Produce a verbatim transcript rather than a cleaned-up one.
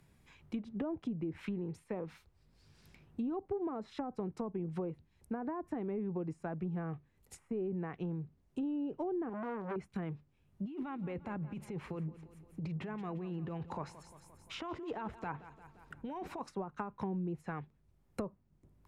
The donkey dey feel himself. E open mouth shout on top him voice. Na that time everybody sabi am say na him. Him owner no waste time. Give am better beating for the drama wey e don cause. Shortly after, one fox waka come meet am. Talk